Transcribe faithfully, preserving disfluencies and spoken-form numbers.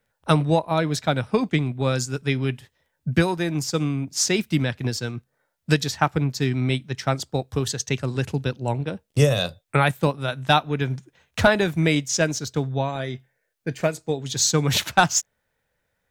And what I was kind of hoping was that they would build in some safety mechanism that just happened to make the transport process take a little bit longer. Yeah. And I thought that that would have kind of made sense as to why the transport was just so much faster.